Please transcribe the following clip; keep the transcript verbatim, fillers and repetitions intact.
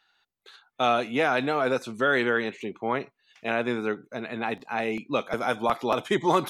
Uh, yeah, I know that's a very, very interesting point. And I think that they're, and, and I, I look, I've, I've blocked a lot of people on